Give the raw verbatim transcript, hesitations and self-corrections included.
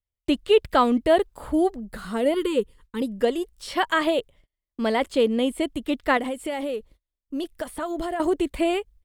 Ticket counter खूप घाणेरडे आणि गलिच्छ आहे. मला चेन्नईचे तिकीट काढायचे आहे, मी कसा उभा राहू तिथे?